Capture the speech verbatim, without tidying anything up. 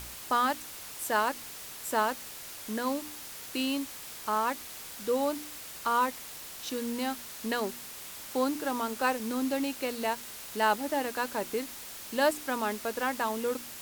पांच सात सात णव तीन आठ दोन आठ शुन्य णव फोन क्रमांकार नोंदणी केल्ल्या लाभधारका खातीर लस प्रमाणपत्रां डावनलोड